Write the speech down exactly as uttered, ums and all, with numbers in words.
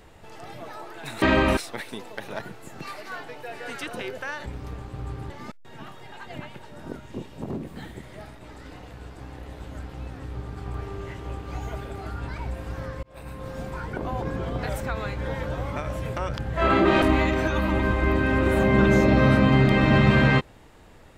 Did you tape that? Oh, it's coming. Uh, uh.